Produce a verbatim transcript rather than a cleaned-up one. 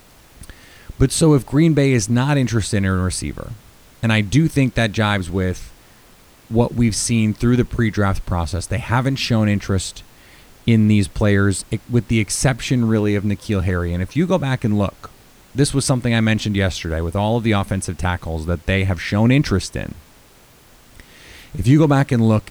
But so if Green Bay is not interested in a receiver, and I do think that jives with what we've seen through the pre-draft process, they haven't shown interest in these players, with the exception really of N'Keal Harry. And if you go back and look, this was something I mentioned yesterday with all of the offensive tackles that they have shown interest in. If you go back and look